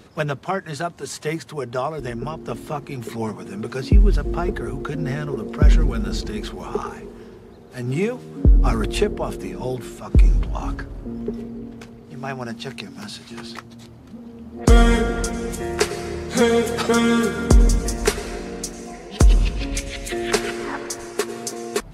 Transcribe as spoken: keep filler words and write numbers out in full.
When the partners upped the stakes to a dollar, they mopped the fucking floor with him because he was a piker who couldn't handle the pressure when the stakes were high. And you are a chip off the old fucking block. You might want to check your messages.